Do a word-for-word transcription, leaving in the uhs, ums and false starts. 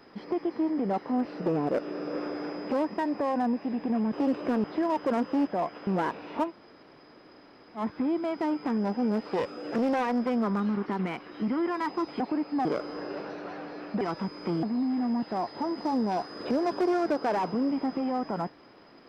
主的権利の行使である。共産党の導きのもとにしか中国の政党は本生命財産を保護し、国の安全を守るため、いろいろな措置を取り詰める。をとっている運営のもと、香港を中国領土から分離させようとの